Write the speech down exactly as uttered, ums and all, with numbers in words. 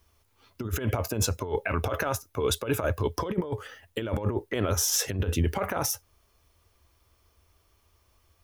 Du kan finde Papstenser på Apple Podcast, på Spotify, på Podimo, eller hvor du ellers henter dine podcasts.